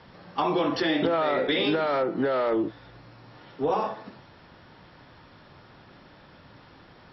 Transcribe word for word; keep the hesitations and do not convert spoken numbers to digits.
I'm going to turn you no, beans. No, no. What?